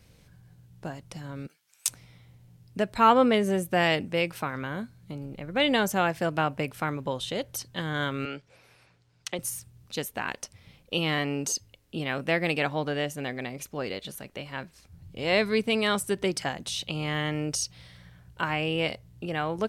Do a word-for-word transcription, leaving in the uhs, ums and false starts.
But um, the problem is, is that Big Pharma, and everybody knows how I feel about Big Pharma bullshit. Um, it's just that. And, you know, they're going to get a hold of this and they're going to exploit it just like they have everything else that they touch. And I, you know, look